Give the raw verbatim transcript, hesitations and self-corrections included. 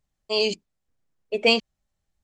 E, e tem